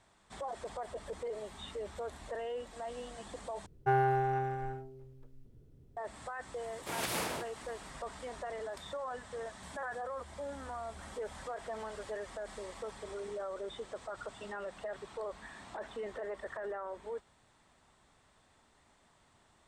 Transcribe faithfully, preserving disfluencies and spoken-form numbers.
Foarte, foarte puternici, toți trei, la ei în echipă la spate, occidentare la șold, da, dar oricum e foarte mândru de rezultatul soțului, au reușit să facă finală chiar după accidentele pe care le-au avut.